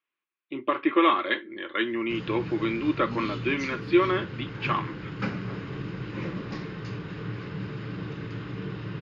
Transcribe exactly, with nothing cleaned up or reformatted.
In particolare, nel Regno Unito fu venduta con la denominazione di Champ.